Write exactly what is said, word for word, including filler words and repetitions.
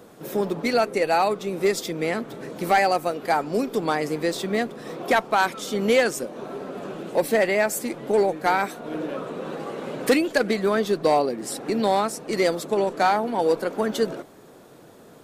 O fundo bilateral de investimento, que vai alavancar muito mais investimento, que a parte chinesa oferece colocar trinta bilhões de dólares e nós iremos colocar uma outra quantidade.